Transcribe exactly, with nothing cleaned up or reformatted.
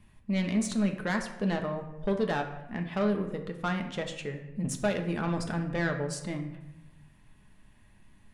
Nan instantly grasped the nettle, pulled it up, and held it with a defiant gesture, in spite of the almost unbearable sting.